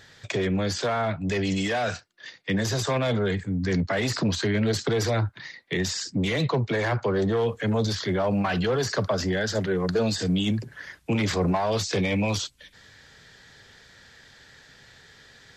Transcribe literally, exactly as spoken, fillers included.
que demuestra debilidad. En esa zona del país, como usted bien lo expresa, es bien compleja, por ello hemos desplegado mayores capacidades, alrededor de once mil uniformados tenemos